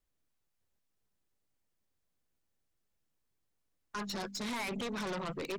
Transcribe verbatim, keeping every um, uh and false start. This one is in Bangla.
আচ্ছা আচ্ছা, হ্যাঁ এটাই ভালো হবে।